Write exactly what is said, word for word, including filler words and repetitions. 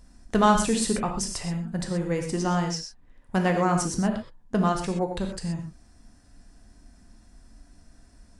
The master stood opposite to him until he raised his eyes. When their glances met, the master walked up to him.